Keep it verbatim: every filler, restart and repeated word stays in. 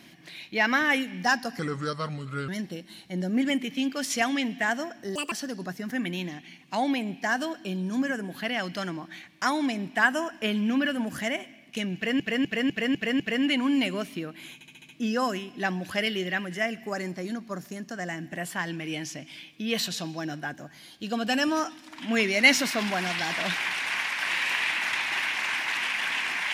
Y además hay datos que les voy a dar muy brevemente. En dos mil veinticinco se ha aumentado la tasa de ocupación femenina, ha aumentado el número de mujeres autónomas, ha aumentado el número de mujeres que emprenden, emprenden, emprenden, emprenden un negocio. Y hoy las mujeres lideramos ya el cuarenta y uno por ciento de las empresas almerienses. Y esos son buenos datos. Y como tenemos... Muy bien, esos son buenos datos.